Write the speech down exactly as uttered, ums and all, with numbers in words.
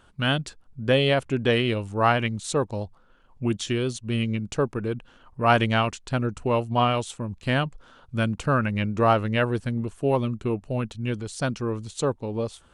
meant day after day of riding circle, which is, being interpreted, riding out ten or twelve miles from camp, then turning and driving everything before them to a point near the center of the circle, thus